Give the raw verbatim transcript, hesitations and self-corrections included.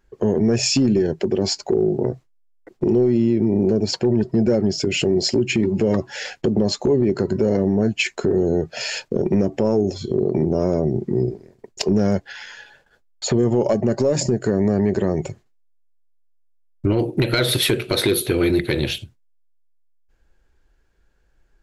насилия подросткового. Ну и надо вспомнить недавний совершенно случай в Подмосковье, когда мальчик напал на, на своего одноклассника, на мигранта. Ну, мне кажется, все это последствия войны, конечно.